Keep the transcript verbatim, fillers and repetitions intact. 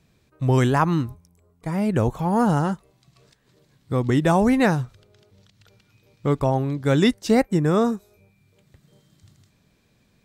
mười lăm. Cái độ khó hả? Rồi bị đói nè. Rồi còn glitch chết gì nữa.